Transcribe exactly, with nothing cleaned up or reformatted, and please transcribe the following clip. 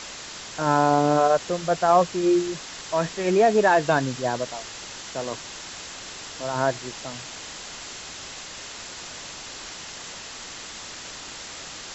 आ, तुम बताओ कि ऑस्ट्रेलिया की राजधानी क्या है, बताओ। चलो, थोड़ा हार्ड पूछता हूँ।